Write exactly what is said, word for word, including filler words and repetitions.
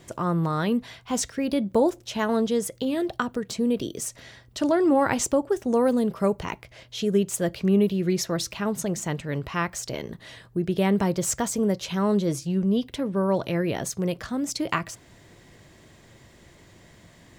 online has created both challenges and opportunities. To learn more, I spoke with Laurelyn Kropek. She leads the Community Resource Counseling Center in Paxton. We began by discussing the challenges unique to rural areas when it comes to access.